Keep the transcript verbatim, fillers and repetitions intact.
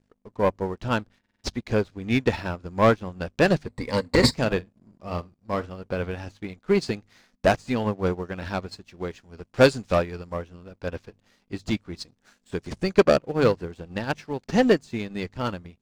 go up over time. It's because we need to have the marginal net benefit, the undiscounted um, marginal net benefit has to be increasing. That's the only way we're going to have a situation where the present value of the marginal net benefit is decreasing. So if you think about oil, there's a natural tendency in the economy